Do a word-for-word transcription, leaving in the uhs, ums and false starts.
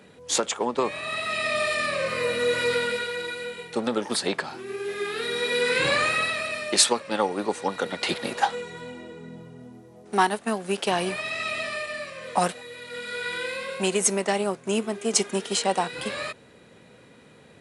सच कहूं तो तुमने बिल्कुल सही कहा। इस वक्त मेरा ओवी को फोन करना ठीक नहीं था। मानव, मैं ओवी के आई हूं और मेरी जिम्मेदारियां उतनी ही बनती है जितनी की शायद आपकी।